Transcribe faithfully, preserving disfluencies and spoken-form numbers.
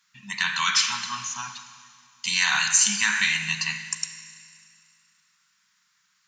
mit der Deutschlandrundfahrt, die er als Sieger beendete.